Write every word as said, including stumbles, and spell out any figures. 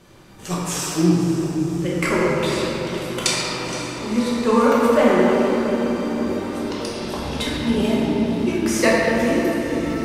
The corpse. This door fell. You took me in. You accepted me.